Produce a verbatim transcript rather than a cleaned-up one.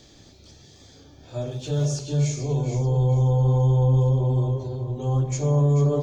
هر کس که شد ناچار